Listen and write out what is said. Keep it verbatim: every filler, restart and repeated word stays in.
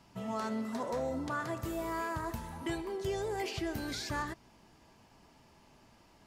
Hoàng hậu Ma Gia đứng giữa rừng xa.